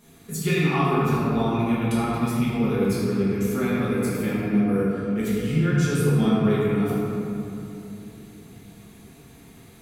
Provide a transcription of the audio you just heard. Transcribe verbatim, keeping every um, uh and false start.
It's getting awkward to how long you haven't talked to these people, whether it's a really good friend, whether it's a family member. If you're just the one brave enough